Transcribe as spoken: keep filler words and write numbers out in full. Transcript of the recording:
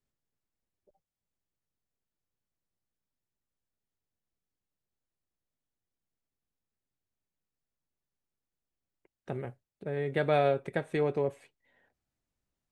تمام. إجابة تكفي وتوفي.